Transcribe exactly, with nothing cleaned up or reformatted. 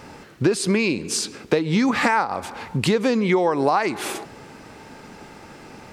This means that you have given your life